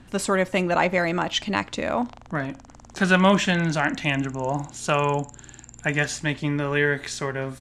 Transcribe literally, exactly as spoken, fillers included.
the sort of thing that I very much connect to. Right. Because emotions aren't tangible. So I guess making the lyrics sort of